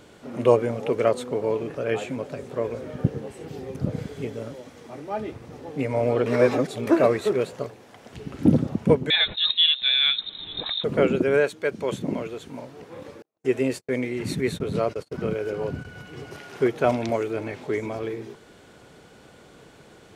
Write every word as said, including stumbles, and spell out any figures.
dobijemo tu gradsku vodu, da rešimo taj problem i da imamo uredni ledac kao i svi ostali. To kaže devedeset pet posto možda smo jedinstveni i svi su za da se dovede voda. Tu i tamo možda neko ima, ali